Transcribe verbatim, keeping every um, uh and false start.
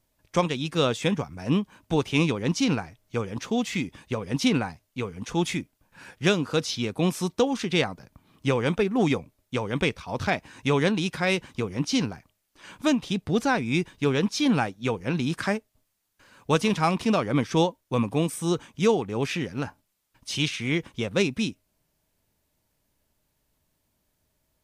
装着一个旋转门，不停有人进来，有人出去，有人进来，有人出去。任何企业公司都是这样的，有人被录用，有人被淘汰，有人离开，有人进来。问题不在于有人进来，有人离开。我经常听到人们说，我们公司又流失人了，其实也未必。